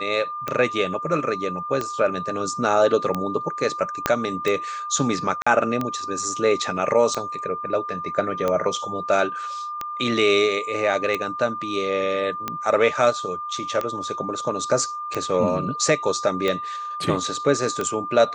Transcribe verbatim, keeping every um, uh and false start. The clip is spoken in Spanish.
relleno, pero el relleno pues realmente no es nada del otro mundo porque es prácticamente su misma carne. Muchas veces le echan arroz, aunque creo que la auténtica no lleva arroz como tal. Y le eh, agregan también arvejas o chícharos, no sé cómo los conozcas, que son Ujú. secos también. Sí. Entonces, pues esto es un plato